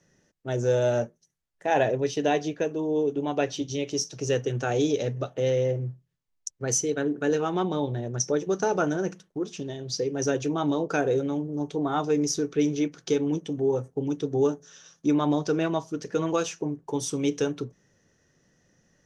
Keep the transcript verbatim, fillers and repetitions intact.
Mas, uh, cara, eu vou te dar a dica do, de uma batidinha que, se tu quiser tentar aí, é, ba- é, vai ser, vai, vai levar mamão, né? Mas pode botar a banana que tu curte, né? Não sei, mas a de mamão, cara, eu não, não tomava e me surpreendi porque é muito boa, ficou muito boa. E o mamão também é uma fruta que eu não gosto de com- consumir tanto